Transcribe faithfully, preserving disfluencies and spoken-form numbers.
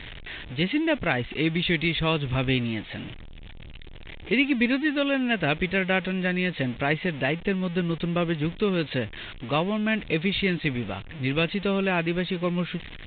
Jacinda price এই বিষয়টি সহজভাবেই নিয়েছেন। এদিকে বিরোধী দলের নেতা পিটার ডাটন জানিয়েছেন, প্রাইসের দায়িত্বের মধ্যে নতুনভাবে যুক্ত হয়েছে গভর্নমেন্ট এফিসিয়েন্সি বিভাগ। নির্বাচিত হলে আদিবাসী কর্মসূচি